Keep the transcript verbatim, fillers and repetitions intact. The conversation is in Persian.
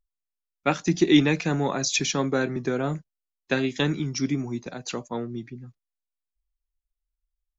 وقتی که عینکمو از چشام برمی‌دارم، دقیقاً اینجوری محیط اطرافمو می‌بینم.